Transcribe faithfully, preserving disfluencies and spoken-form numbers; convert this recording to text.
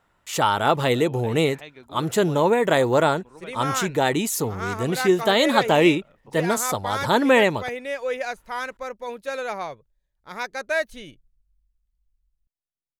शाराभायले भोंवडेंत आमच्या नव्या ड्रायव्हरान आमची गाडी संवेदनशीलतायेन हाताळ्ळी तेन्ना समाधान मेळ्ळें म्हाका.